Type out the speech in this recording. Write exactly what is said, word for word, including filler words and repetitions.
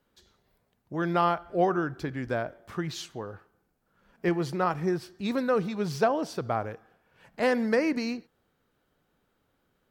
were not ordered to do that. Priests were. It was not his, even though he was zealous about it. And maybe